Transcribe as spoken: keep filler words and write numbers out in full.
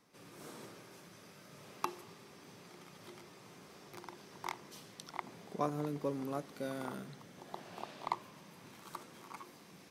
Qua thang lên con lát ca